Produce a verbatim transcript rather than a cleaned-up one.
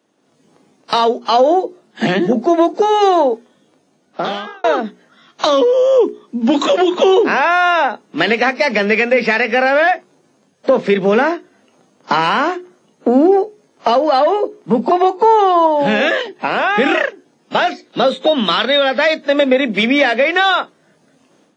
Au au, buku-buku. आओ बुको बुको। हाँ मैंने कहा क्या गंदे गंदे इशारे कर रहे हैं? तो फिर बोला आ ऊ आओ आओ बुको बुको। हाँ फिर बस मैं उसको मारने वाला था, इतने में मेरी बीवी आ गई ना।